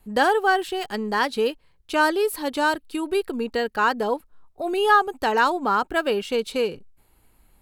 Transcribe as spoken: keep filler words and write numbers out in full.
દર વર્ષે અંદાજે ચાલીસ હજાર ક્યુબિક મીટર કાદવ ઉમિયામ તળાવમાં પ્રવેશે છે.